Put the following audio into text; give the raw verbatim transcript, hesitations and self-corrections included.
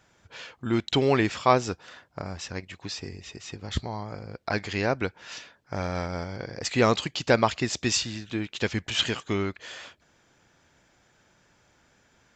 le ton, les phrases, euh, c'est vrai que du coup c'est c'est c'est vachement euh, agréable. Euh, est-ce qu'il y a un truc qui t'a marqué spécial, qui t'a fait plus rire que...